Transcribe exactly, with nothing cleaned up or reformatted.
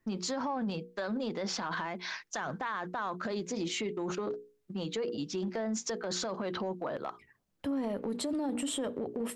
你之后你等你的小孩长大到可以自己去读书，你就已经跟这个社会脱轨了。对，我真的就是我我